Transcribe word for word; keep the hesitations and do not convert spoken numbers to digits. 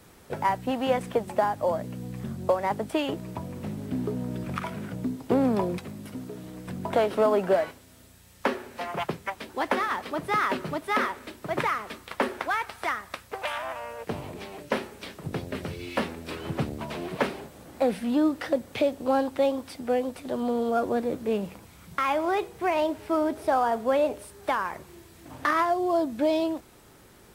at p b s kids dot org. Bon appetit. Mmm. Tastes really good. What's that? What's that? What's that? What's that? What's that? If you could pick one thing to bring to the moon, what would it be? I would bring food so I wouldn't starve. I would bring